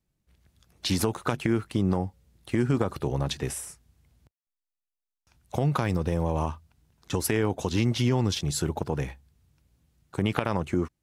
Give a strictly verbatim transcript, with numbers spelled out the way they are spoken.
持続化給付金の給付額と同じです。今回の電話は、女性を個人事業主にすることで、国からの給付